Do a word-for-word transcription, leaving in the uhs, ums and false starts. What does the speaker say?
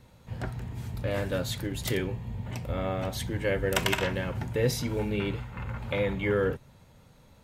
and uh, screws too. Uh, screwdriver I don't need right now. But this you will need, and your